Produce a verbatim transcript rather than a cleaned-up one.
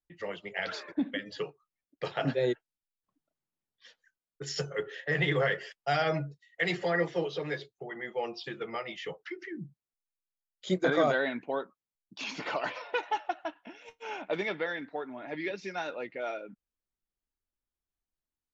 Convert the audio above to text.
it drives me absolutely mental. But so anyway, um, any final thoughts on this before we move on to the money shot? Pew, pew. Keep the I car. Think very important. Keep the car. I think a very important one. Have you guys seen that? Like, uh,